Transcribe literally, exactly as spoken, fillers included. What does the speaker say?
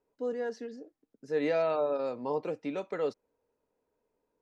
podría decirse. Sería más otro estilo, pero